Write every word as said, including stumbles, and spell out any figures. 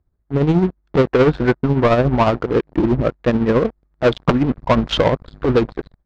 Many letters written by Margaret during her tenure as Queen Consort's still exist.